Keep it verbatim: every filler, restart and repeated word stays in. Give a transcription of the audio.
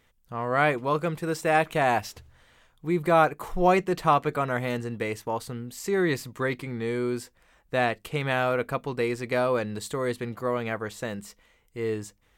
All right, welcome to the StatCast. We've got quite the topic on our hands in baseball, some serious breaking news that came out a couple days ago, and the story has been growing ever since, is